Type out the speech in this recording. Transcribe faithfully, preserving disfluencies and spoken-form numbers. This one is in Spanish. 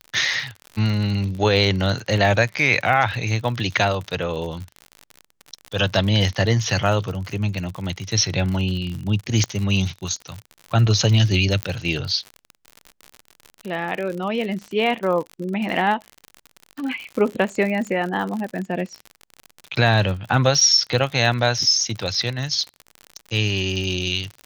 Mm, bueno, eh, la verdad que ah, es complicado, pero, pero también estar encerrado por un crimen que no cometiste sería muy, muy triste, muy injusto. ¿Cuántos años de vida perdidos? Claro, no, y el encierro me genera ay, frustración y ansiedad nada más de pensar eso. Claro, ambas, creo que ambas situaciones eh,